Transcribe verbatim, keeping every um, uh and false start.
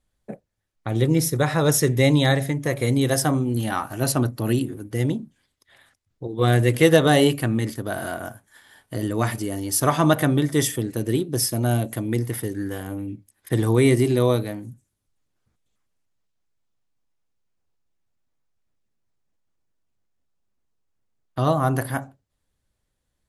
علمني السباحة، بس اداني عارف انت كأني رسم يعني رسم الطريق قدامي. وبعد كده بقى ايه كملت بقى لوحدي. يعني الصراحة ما كملتش في التدريب، بس انا كملت في ال في الهوية دي اللي هو جم... اه عندك حق.